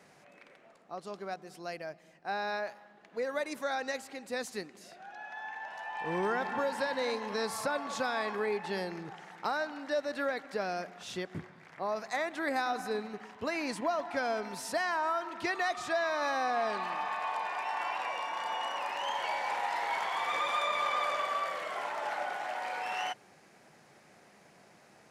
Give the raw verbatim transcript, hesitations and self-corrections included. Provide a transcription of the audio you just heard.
I'll talk about this later. Uh, we're ready for our next contestant. Representing the Sunshine region, under the directorship of Andrew Housen, please welcome Sound Connection!